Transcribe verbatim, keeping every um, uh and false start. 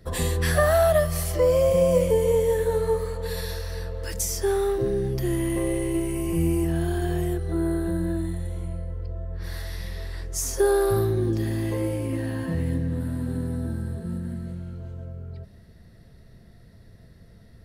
how to feel, but someday I might, someday I might.